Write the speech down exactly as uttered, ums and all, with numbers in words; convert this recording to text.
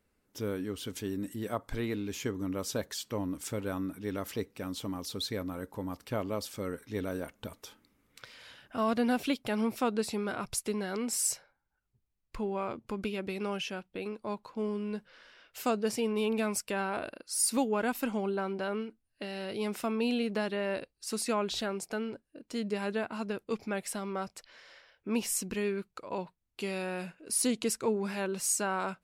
Josefin, i april tjugohundrasexton för den lilla flickan som alltså senare kom att kallas för Lilla hjärtat? Ja, den här flickan, hon föddes ju med abstinens på, på B B i Norrköping, och hon föddes in i en ganska svåra förhållanden eh, i en familj där eh, socialtjänsten tidigare hade uppmärksammat missbruk och eh, psykisk ohälsa